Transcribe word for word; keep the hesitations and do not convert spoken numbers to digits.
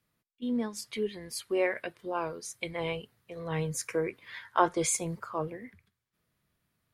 Female students wear a blouse and a inline skirt of the same color.